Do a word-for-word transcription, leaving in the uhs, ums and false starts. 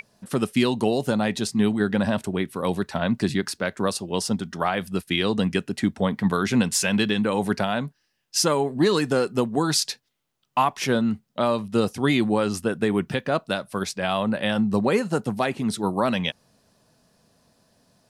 for the field goal, then I just knew we were going to have to wait for overtime because you expect Russell Wilson to drive the field and get the two-point conversion and send it into overtime. So really the the worst option of the three was that they would pick up that first down. And the way that the Vikings were running it,